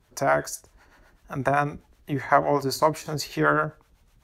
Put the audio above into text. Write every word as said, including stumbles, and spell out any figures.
text, and then you have all these options here.